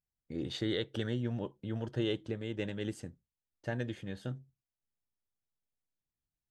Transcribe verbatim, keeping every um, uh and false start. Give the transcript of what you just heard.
e, şeyi eklemeyi, yumu- yumurtayı eklemeyi denemelisin. Sen ne düşünüyorsun?